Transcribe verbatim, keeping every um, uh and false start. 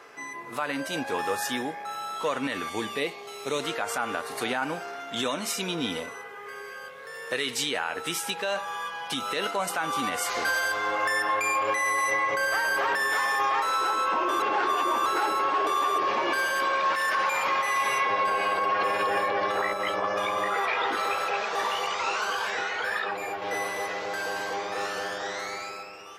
Valentin Teodosiu, Cornel Vulpe, Rodica Sanda Tuțoianu, Ion Siminie. Regia artistică Titel Constantinescu.